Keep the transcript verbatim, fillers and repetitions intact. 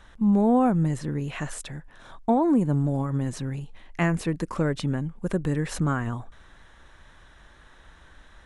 "More misery, Hester, only the more misery," answered the clergyman with a bitter smile.